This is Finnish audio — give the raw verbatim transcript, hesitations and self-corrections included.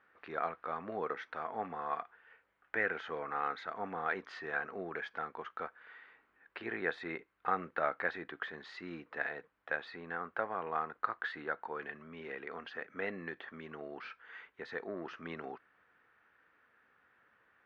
alkaa muodostaa omaa persoonaansa, omaa itseään uudestaan, koska kirjasi antaa käsityksen siitä, että siinä on tavallaan kaksijakoinen mieli, on se mennyt minuus ja se uusi minuus.